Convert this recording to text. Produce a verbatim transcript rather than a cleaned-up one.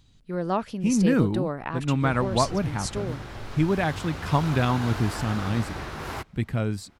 You are locking the he stable knew door after that no matter what would happen, stolen. He would actually come down with his son Isaac, because